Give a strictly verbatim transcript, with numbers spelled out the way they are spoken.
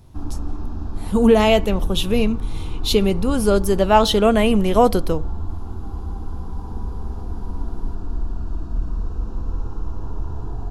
אולי אתם חושבים שמדוזות זה דבר שלא נעים לראות אותו.